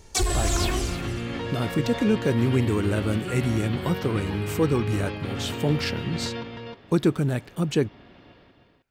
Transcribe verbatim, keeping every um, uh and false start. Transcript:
Now, if we take a look at New Windows eleven A D M authoring for Dolby Atmos functions, AutoConnect object